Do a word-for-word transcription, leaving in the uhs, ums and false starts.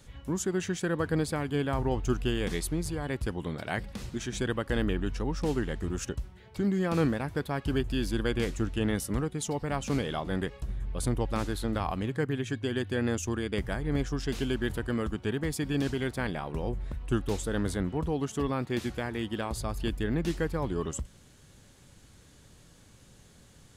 Rusya Dışişleri Bakanı Sergey Lavrov, Türkiye'ye resmi ziyarette bulunarak Dışişleri Bakanı Mevlüt Çavuşoğlu ile görüştü. Tüm dünyanın merakla takip ettiği zirvede Türkiye'nin sınır ötesi operasyonu ele alındı. Basın toplantısında Amerika Birleşik Devletleri'nin Suriye'de gayrimeşru şekilde bir takım örgütleri beslediğini belirten Lavrov, Türk dostlarımızın burada oluşturulan tehditlerle ilgili hassasiyetlerini dikkate alıyoruz.